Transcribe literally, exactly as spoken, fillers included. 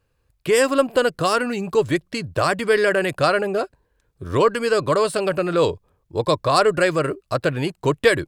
కేవలం తన కారును ఇంకో వ్యక్తి దాటి వెళ్ళాడనే కారణంగా రోడ్డు మీద గొడవ సంఘటనలో ఒక కారు డ్రైవర్ అతడిని కొట్టాడు.